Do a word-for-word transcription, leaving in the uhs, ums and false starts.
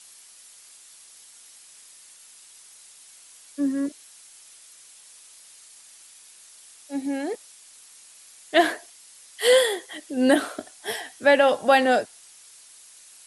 Ujú. Ujú. No, pero bueno